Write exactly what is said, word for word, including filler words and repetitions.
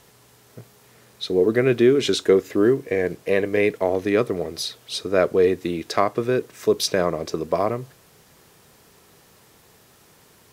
So what we're going to do is just go through and animate all the other ones, so that way the top of it flips down onto the bottom.